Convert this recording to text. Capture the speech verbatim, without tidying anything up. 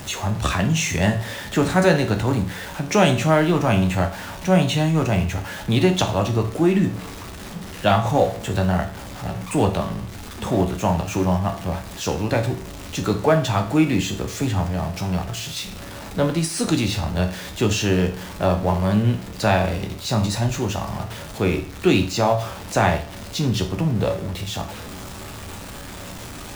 喜欢盘旋，就它在那个头顶，它转一圈又转一圈，转一圈又转一圈，你得找到这个规律，然后就在那儿啊坐等兔子撞到树桩上，对吧？守株待兔，这个观察规律是个非常非常重要的事情。那么第四个技巧呢，就是呃我们在相机参数上啊会对焦在静止不动的物体上。